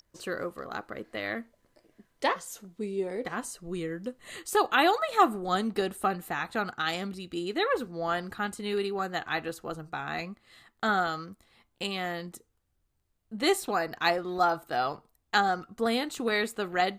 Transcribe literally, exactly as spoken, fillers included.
culture overlap right there. That's weird. That's weird. So I only have one good fun fact on IMDb. There was one continuity one that I just wasn't buying. Um, and this one I love, though. Um, Blanche wears the red